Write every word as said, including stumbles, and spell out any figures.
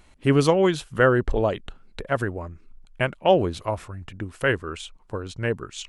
He was always very polite to everyone, and always offering to do favors for his neighbors.